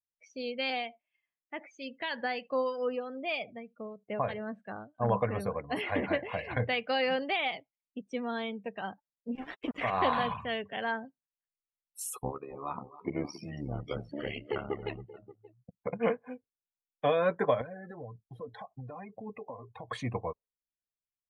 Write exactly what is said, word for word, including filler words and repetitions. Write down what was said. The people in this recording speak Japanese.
クシーで、タクシーか代行を呼んで、代行ってわかりますか？はい、あ、わかりますわかります。はいはいはい、はい。代行を呼んで、いちまんえんとかにまんえんとかなっちゃうから。それは苦しいな、確かに。あー、てか、えー、でも、そた代行とかタクシーとか